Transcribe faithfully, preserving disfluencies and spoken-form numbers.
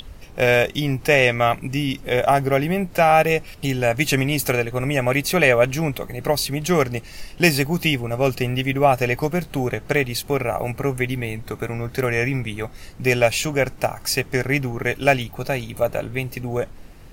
eh, in tema di eh, agroalimentare. Il vice ministro dell'economia Maurizio Leo ha aggiunto che nei prossimi giorni l'esecutivo, una volta individuate le coperture, predisporrà un provvedimento per un ulteriore rinvio della sugar tax e per ridurre l'aliquota I V A dal ventidue